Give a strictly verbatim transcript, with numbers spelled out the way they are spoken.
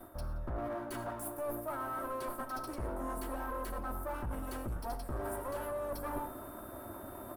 Stay far away from my people, stay away from my family, but stay away from